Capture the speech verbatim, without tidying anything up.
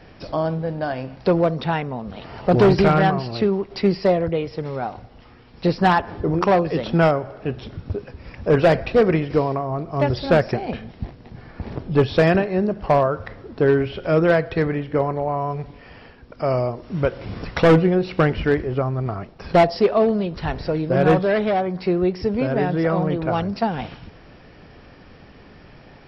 On the ninth. The one time only. But there's events two two Saturdays in a row. Just not closing. It's no. It's there's activities going on on the second. There's Santa in the park. There's other activities going along. Uh, but the closing of the Spring Street is on the ninth. That's the only time. So even that though is, they're having two weeks of events, only, only time. one time.